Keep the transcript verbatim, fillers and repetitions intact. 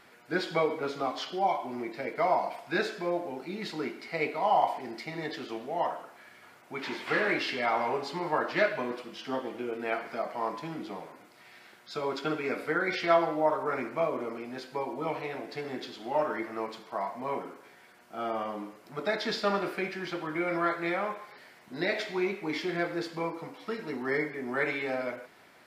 This boat does not squat when we take off. This boat will easily take off in ten inches of water, which is very shallow, and some of our jet boats would struggle doing that without pontoons on them. So it's going to be a very shallow water running boat. I mean, this boat will handle ten inches of water even though it's a prop motor. Um, but that's just some of the features that we're doing right now. Next week we should have this boat completely rigged and ready uh,